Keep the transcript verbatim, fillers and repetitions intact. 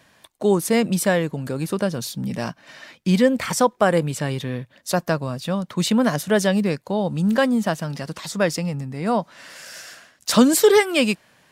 곳에 미사일 공격이 쏟아졌습니다. 칠십오 발의 미사일을 쐈다고 하죠. 도심은 아수라장이 됐고 민간인 사상자도 다수 발생했는데요. 전술핵 얘기